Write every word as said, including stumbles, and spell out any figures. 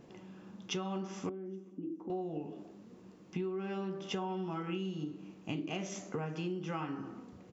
John First Nicole, Burrell Jean Marie, and S. Rajendran.